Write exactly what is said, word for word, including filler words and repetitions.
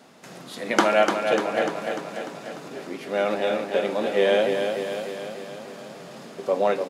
Sitting him around, reach around him, get him on the hair. If I wanted to